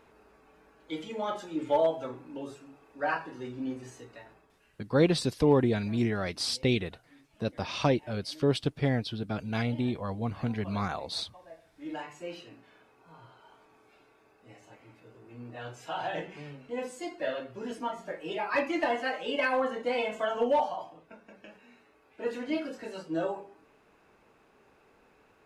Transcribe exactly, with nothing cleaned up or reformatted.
If you want to evolve the most rapidly, you need to sit down. The greatest authority on meteorites stated that the height of its first appearance was about ninety or one hundred miles. Relaxation. Oh, yes, I can feel the wind outside. Mm. You know, sit there like Buddhist monks for eight hours. I did that. I sat eight hours a day in front of the wall. But it's ridiculous because there's no